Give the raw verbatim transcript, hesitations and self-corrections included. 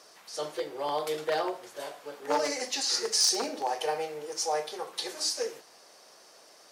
something wrong in Bell? Is that what? Really? Well, it just it seemed like it. I mean, it's like, you know, give us the